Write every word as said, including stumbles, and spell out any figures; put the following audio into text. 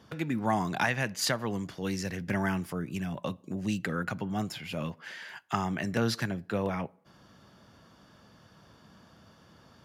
Don't get me wrong. I've had several employees that have been around for, you know, a week or a couple of months or so. Um, and those kind of go out